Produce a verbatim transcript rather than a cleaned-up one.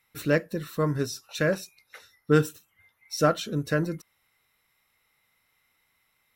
reflected from his chest with such intensity